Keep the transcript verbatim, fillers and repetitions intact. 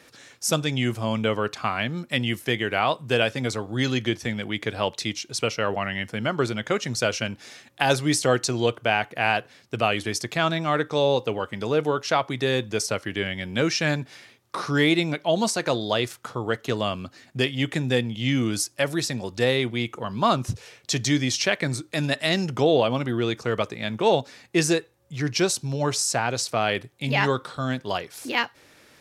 something you've honed over time and you've figured out that I think is a really good thing that we could help teach, especially our Wandering Aimfully members in a coaching session, as we start to look back at the values-based accounting article, the Working to Live workshop we did, the stuff you're doing in Notion, creating almost like a life curriculum that you can then use every single day, week, or month to do these check-ins. And the end goal, I want to be really clear about the end goal, is that you're just more satisfied in yep. your current life. Yeah.